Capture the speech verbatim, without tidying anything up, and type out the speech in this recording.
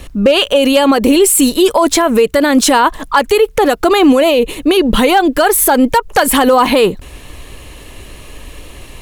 बे एरियामधील सी.ई.ओ.च्या वेतनांच्या अतिरिक्त रकमेमुळे मी भयंकर संतप्त झालो आहे.